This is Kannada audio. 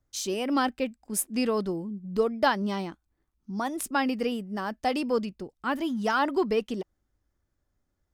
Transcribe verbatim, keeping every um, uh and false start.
ಷೇರ್ ಮಾರ್ಕೆಟ್ ಕುಸ್ದಿರೋದು ದೊಡ್ಡ್ ಅನ್ಯಾಯ! ಮನ್ಸ್ ಮಾಡಿದ್ರೆ ಇದ್ನ ತಡೀಬೋದಿತ್ತು, ಆದ್ರೆ ಯಾರ್ಗೂ ಬೇಕಿಲ್ಲ.